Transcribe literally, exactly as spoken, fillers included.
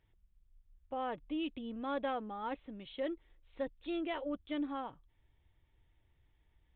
भारती टीमा दा Mars mission सच्चें गै ओचन हा!